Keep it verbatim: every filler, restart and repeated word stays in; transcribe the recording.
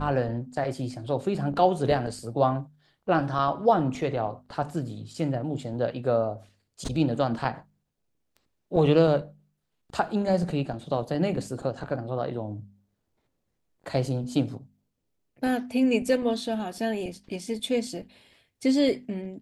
他人在一起享受非常高质量的时光，让他忘却掉他自己现在目前的一个疾病的状态。我觉得他应该是可以感受到，在那个时刻他可以感受到一种开心幸福。那听你这么说，好像也也是确实，就是嗯，